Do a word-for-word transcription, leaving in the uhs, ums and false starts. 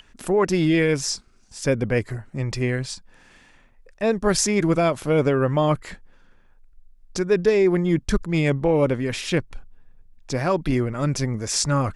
Forty years, said the baker, in tears, and proceed without further remark, to the day when you took me aboard of your ship, to help you in hunting the Snark.